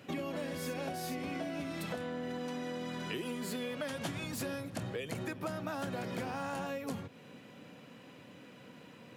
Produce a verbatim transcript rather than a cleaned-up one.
Yo necesito. Y si me dicen, venite pa' Maracaibo,